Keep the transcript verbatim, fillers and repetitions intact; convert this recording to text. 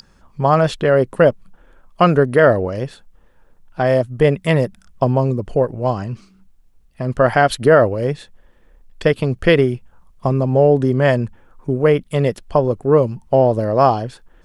Monastery Crypt under Garraway's. I have been in it among the port wine, and perhaps Garraway's, taking pity on the mouldy men who wait in its public room all their lives,